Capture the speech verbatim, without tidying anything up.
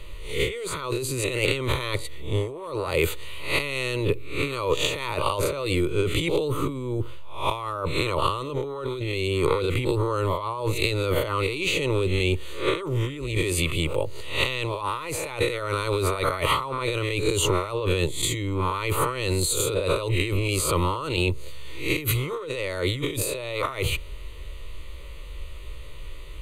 here's how this is going to impact your life. And, you know, Chad, I'll tell you, the people who are, you know, on the board with me, or the people who are involved in the foundation with me, they're really busy people. And while I sat there and I was like, all right, how am I going to make this relevant to my friends so that they'll give me some money? If you were there, you could say, all right,